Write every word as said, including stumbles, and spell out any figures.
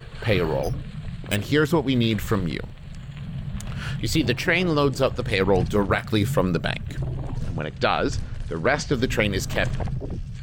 payroll, and here's what we need from you. You see, the train loads up the payroll directly from the bank. And when it does, the rest of the train is kept